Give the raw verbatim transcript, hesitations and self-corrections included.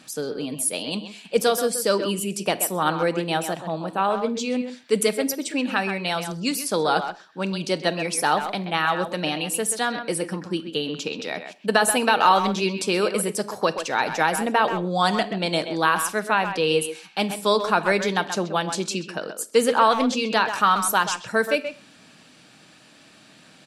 absolutely insane. It's also so easy to get salon-worthy nails at home with Olive and June. The difference between how your nails used to look when you did them yourself and now with the Mani system is a complete game changer. The best thing about Olive and June too is it's a quick dry. Dries in about one minute, lasts for five days, and full coverage in up to one to two coats. Visit olive and june dot com slash perfect